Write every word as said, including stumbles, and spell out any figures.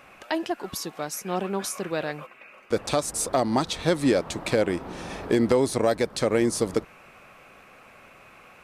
eintlik op soek was na renosterhoring. The tusks are much heavier to carry in those rugged terrains of the